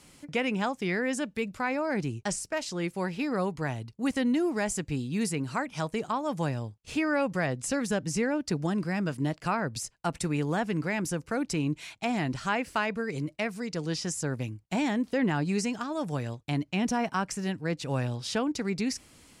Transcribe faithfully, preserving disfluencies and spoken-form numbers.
Getting healthier is a big priority, especially for Hero Bread, with a new recipe using heart-healthy olive oil. Hero Bread serves up zero to one gram of net carbs, up to eleven grams of protein, and high fiber in every delicious serving. And they're now using olive oil, an antioxidant-rich oil shown to reduce